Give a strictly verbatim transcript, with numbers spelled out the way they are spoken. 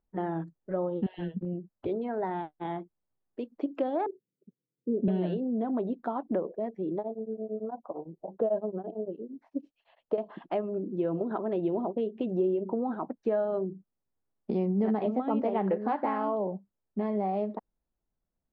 À, rồi, Ừm. ừm, kiểu như là, biết thiết kế. Ừm, em Ừm. nghĩ nếu mà viết code được á thì nó nó còn ô kê hơn nữa, em nghĩ. Kê, em vừa muốn học cái này, vừa muốn học cái cái gì em cũng muốn học hết trơn. Thì nhưng Nên mà em em sẽ không mới thể đang làm được cân hết nhắc á. đâu, nên là em phải